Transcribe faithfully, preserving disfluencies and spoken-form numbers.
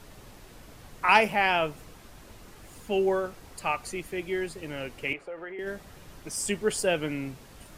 I have four Toxie figures in a case over here. The Super seven